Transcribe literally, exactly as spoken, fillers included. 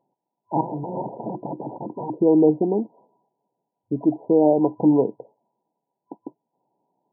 Of your measurements, you could say I am a convert.